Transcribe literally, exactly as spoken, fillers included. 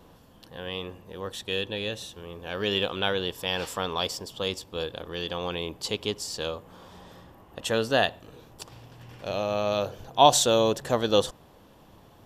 I mean, it works good, I guess. I mean, I really don't, I'm not really a fan of front license plates, but I really don't want any tickets, so I chose that. Uh, also, to cover those